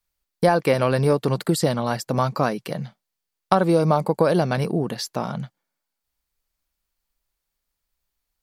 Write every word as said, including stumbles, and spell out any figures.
Jälkeen olen joutunut kyseenalaistamaan kaiken, arvioimaan koko elämäni uudestaan.